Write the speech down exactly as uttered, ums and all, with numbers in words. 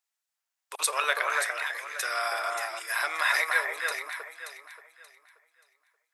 بص اقول لك على حاجه، انت يعني اهم حاجه وانت